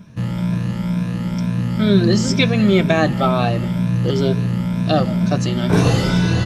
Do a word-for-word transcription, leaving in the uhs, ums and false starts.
Hmm, this is giving me a bad vibe. There's a... oh, cutscene, okay.